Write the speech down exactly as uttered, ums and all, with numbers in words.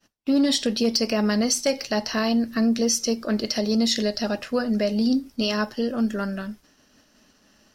Lüne studierte Germanistik, Latein, Anglistik und italienische Literatur in Berlin, Neapel und London.